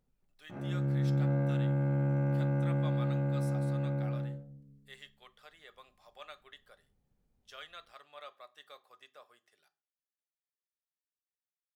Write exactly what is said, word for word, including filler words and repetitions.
ଦ୍ୱିତୀୟ ଖ୍ରୀଷ୍ଟାବ୍ଦରେ କ୍ଷତ୍ରପମାନଙ୍କ ଶାସନ କାଳରେ ଏହି କୋଠରୀ ଏବଂ ଭବନଗୁଡ଼ିକରେ ଜୈନ ଧର୍ମର ପ୍ରତୀକ ଖୋଦିତ ହୋଇଥିଲା।